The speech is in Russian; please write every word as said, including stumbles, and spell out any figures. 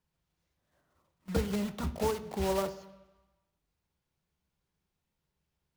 блин такой голос